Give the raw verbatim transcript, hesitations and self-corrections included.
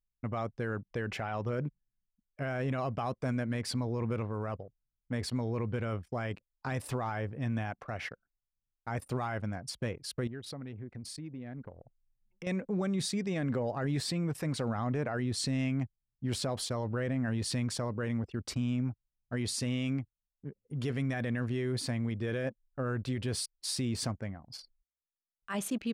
about their their childhood, uh, you know, about them that makes them a little bit of a rebel, makes them a little bit of like, I thrive in that pressure. I thrive in that space. But you're somebody who can see the end goal. And when you see the end goal, are you seeing the things around it? Are you seeing yourself celebrating? Are you seeing celebrating with your team? Are you seeing giving that interview, saying we did it? Or do you just see something else? I see people